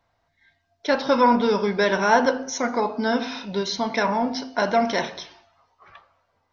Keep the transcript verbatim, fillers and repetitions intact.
quatre-vingt-deux rue Belrade, cinquante-neuf, deux cent quarante à Dunkerque